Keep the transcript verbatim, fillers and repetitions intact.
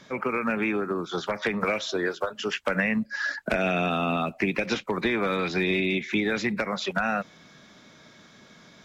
El coronavirus es va fent grossa i es van suspenent eh, activitats esportives i fires internacionals.